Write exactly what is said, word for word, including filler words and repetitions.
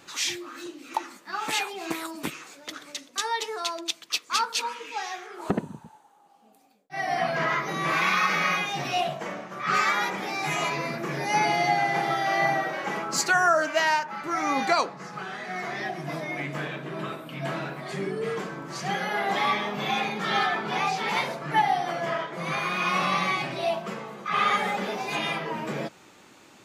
Already home. Already home. I'll phone for everyone. Stir that brew. Go.